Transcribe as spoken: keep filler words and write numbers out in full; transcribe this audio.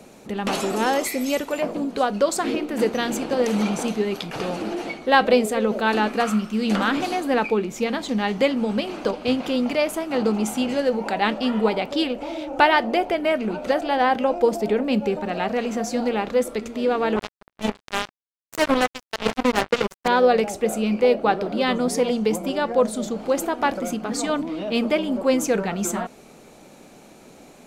de la madrugada de este miércoles junto a dos agentes de tránsito del municipio de Quito. La prensa local ha transmitido imágenes de la Policía Nacional del momento en que ingresa en el domicilio de Bucarán en Guayaquil para detenerlo y trasladarlo posteriormente para la realización de la respectiva valoración. Según la Fiscalía General del Estado, al expresidente ecuatoriano se le investiga por su supuesta participación en delincuencia organizada.